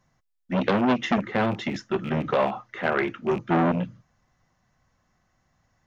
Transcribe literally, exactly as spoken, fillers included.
The only two counties that Lugar carried were Boone.